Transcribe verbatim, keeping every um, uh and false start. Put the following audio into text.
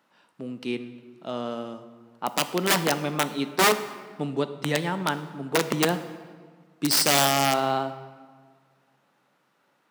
Mungkin eh, apapun lah yang memang itu membuat dia nyaman, membuat dia bisa